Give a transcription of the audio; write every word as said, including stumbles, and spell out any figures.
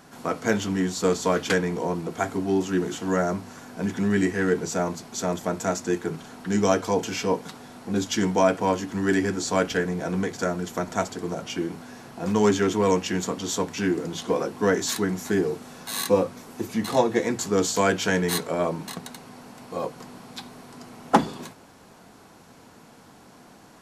Like Pendulum used uh, sidechaining on the Pack of Wolves remix for Ram, and you can really hear it and it sounds, sounds fantastic. And New Guy Culture Shock on this tune Bypass, you can really hear the sidechaining, and the mixdown is fantastic on that tune. And Noisier as well on tunes such as Subdue, and it's got that great swing feel. But if you can't get into those sidechaining um, uh,